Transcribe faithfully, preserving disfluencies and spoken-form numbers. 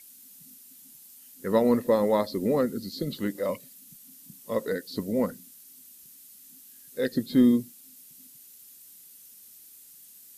If I want to find y sub one, it's essentially f of x sub one. X sub two